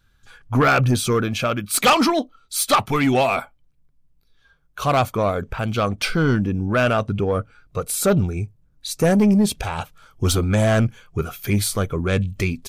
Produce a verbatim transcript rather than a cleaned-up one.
grabbed his sword and shouted, "Scoundrel! Stop where you are!" Caught off guard, Pan Zhang turned and ran out the door, but suddenly, standing in his path, was a man with a face like a red date.